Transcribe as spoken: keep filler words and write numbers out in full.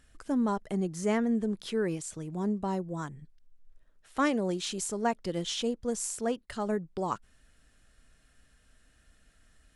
took them up and examined them curiously one by one. Finally, she selected a shapeless slate-colored block.